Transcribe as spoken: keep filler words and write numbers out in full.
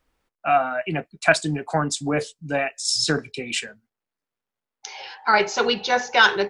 uh, in a, tested in accordance with that certification? All right, so we've just gotten a